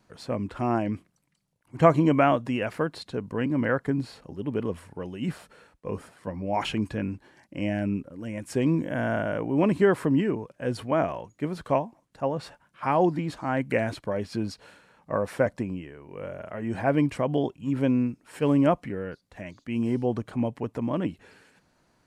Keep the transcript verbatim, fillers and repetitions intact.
for some time. We're talking about the efforts to bring Americans a little bit of relief, both from Washington and Lansing. Uh, we want to hear from you as well. Give us a call. Tell us how these high gas prices are affecting you. Uh, are you having trouble even filling up your tank, being able to come up with the money